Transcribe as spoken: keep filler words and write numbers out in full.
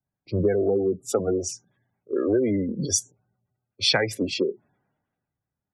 can get away with some of this really just shiesty shit.